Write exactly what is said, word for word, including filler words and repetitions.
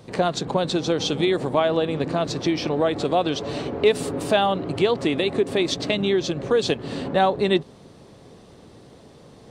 The consequences are severe for violating the constitutional rights of others. If found guilty, they could face ten years in prison. Now, in a